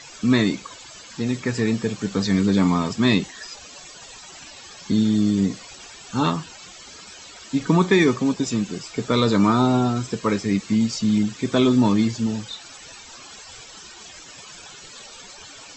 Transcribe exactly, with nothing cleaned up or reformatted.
médico, tiene que hacer interpretaciones de llamadas médicas. Y... Ah, ¿y cómo te ha ido? ¿Cómo te sientes? ¿Qué tal las llamadas? ¿Te parece difícil? ¿Qué tal los modismos?